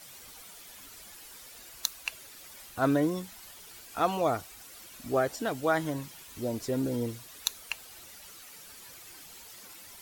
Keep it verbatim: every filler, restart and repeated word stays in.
Amanyi amoa buakye na buahen yɛ nkyɛn manyin.